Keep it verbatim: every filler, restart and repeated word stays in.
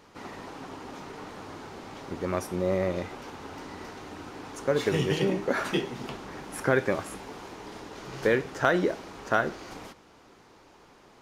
見てますね。疲れてるんでしょうか。疲れてます。Very tired. tired.